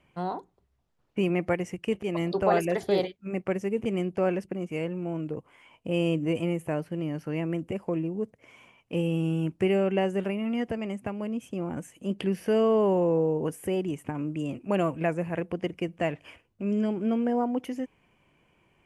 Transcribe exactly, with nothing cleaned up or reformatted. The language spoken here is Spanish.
¿no? Sí, me parece que ¿O tienen ¿Tú toda cuáles la exper- prefieres? me parece que tienen toda la experiencia del mundo eh, de- en Estados Unidos, obviamente Hollywood, eh, pero las del Reino Unido también están buenísimas, incluso series también. Bueno, las de Harry Potter, ¿qué tal? No, no me va mucho ese